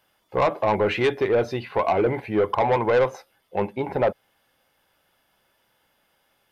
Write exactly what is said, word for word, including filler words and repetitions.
Dort engagierte er sich vor allem für Commonwealth und internationale